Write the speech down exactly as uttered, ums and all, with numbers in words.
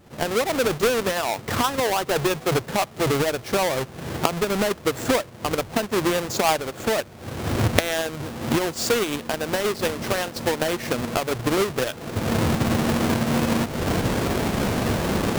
And what I'm going to do now, kind of like I did for the cup for the Reticello, I'm going to make the foot. I'm going to puncture the inside of the foot. And you'll see an amazing transformation of a glue bit.